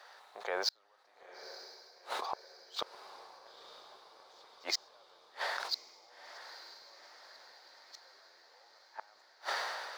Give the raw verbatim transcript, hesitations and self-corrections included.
Okay, this is what the so you